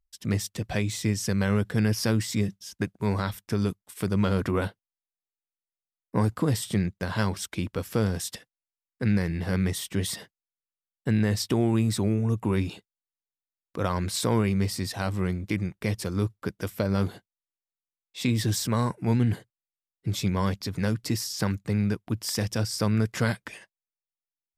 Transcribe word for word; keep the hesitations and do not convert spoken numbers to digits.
Mister Pace's American associates that will have to look for the murderer. I questioned the housekeeper first, and then her mistress, and their stories all agree. But I'm sorry Missus Havering didn't get a look at the fellow. She's a smart woman, and she might have noticed something that would set us on the track.